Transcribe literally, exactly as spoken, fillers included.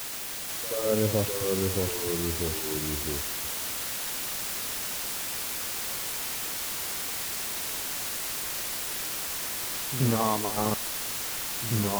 No, ma no.